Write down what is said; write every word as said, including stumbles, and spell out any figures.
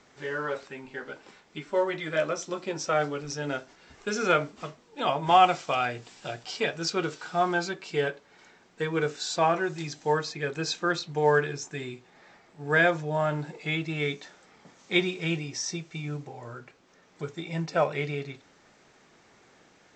Vera thing here, but before we do that, let's look inside what is in a, this is a, a you know, a modified uh, kit. This would have come as a kit. They would have soldered these boards together. This first board is the Rev one eighty-eight eighty eighty C P U board with the Intel eighty eighty